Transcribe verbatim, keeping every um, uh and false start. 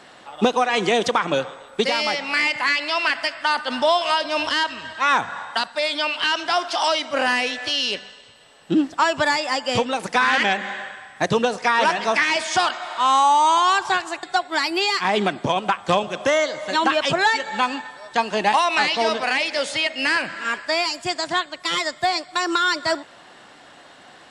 Mưa con anh dễ cho bà mở. Vì cha mày mai thằng nhóm mà tức đo tầm bố ơi nhóm âm. À. Đập bê nhóm âm đâu cho ôi bầy tiệt. Ôi bầy ai kì. Thùng lắc sky mẹ. Hãy thùng lắc sky mẹ con. Sky sốt. Ồ sao sẽ tục lại nè. Anh mình phóm đặt không cái tê. Nhóm biệt plek. Chẳng khởi đấy. Ô mày cho bầy tao xiết năng. À tê anh xiết tao thắc sky rồi tê anh bay mau anh tao.